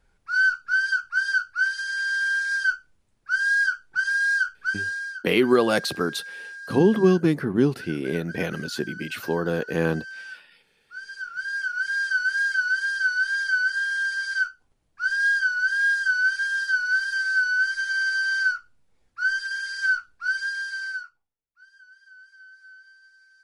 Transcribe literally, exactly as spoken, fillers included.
Bay Real experts, Coldwell Banker Realty in Panama City Beach, Florida, and